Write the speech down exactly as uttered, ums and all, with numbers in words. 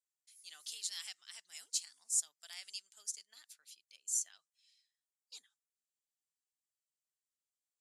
you know, occasionally I have I have my own channel, so but I haven't even posted in that for a few days. So, you know.